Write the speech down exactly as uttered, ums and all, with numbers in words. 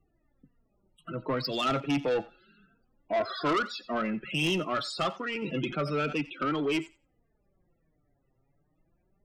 And of course, a lot of people are hurt, are in pain, are suffering, and because of that, they turn away